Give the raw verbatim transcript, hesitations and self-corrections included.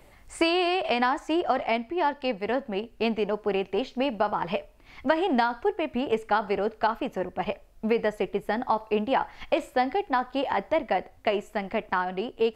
CAA, NRC और NPR के विरोध में इन दिनों पूरे देश में बवाल है। वहीं नागपुर में भी इसका विरोध काफी जोरों पर है। With the citizen of India इस संगठन के अंतर्गत कई संगठनों ने एक